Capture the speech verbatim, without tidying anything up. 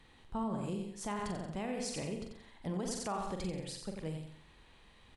Polly sat up very straight and whisked off the tears quickly.